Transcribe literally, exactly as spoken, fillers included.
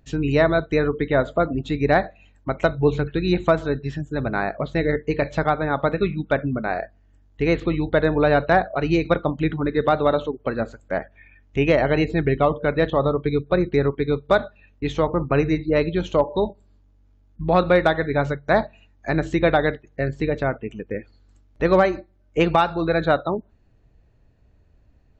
लिया है, मतलब तेरह रुपये के आसपास नीचे गिरा है, मतलब बोल सकते हो कि ये फर्स्ट रेजिस्टेंस ने बनाया है। उसने एक अच्छा खासा यहाँ पर देखो यू पैटर्न बनाया है, ठीक है, इसको यू पैटर्न बोला जाता है। और ये एक बार कंप्लीट होने के बाद दोबारा स्टॉक ऊपर जा सकता है, ठीक है। अगर इसने ब्रेकआउट कर दिया चौदह रुपये के ऊपर, ये तेरह रुपये के ऊपर, इस स्टॉक में बड़ी तेजी आएगी जो स्टॉक को बहुत बड़े टारगेट दिखा सकता है। एनएससी का टारगेट, एनएससी का चार्ट देख लेते हैं। देखो भाई एक बात बोल देना चाहता हूँ,